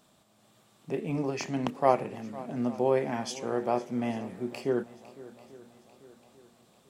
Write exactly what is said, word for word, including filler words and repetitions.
The Englishman prodded him, and the boy asked her about the man who cured him.